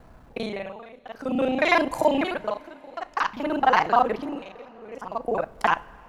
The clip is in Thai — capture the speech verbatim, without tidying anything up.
ปีเลยนะเว้ยแต่คือมึงก็ยังคงไม่หยุดลบคือกูก็จัดให้มึงมาหลายรอบโดยที่มึงเองก็รู้ด้วยซ้ำว่ากูแบบจัด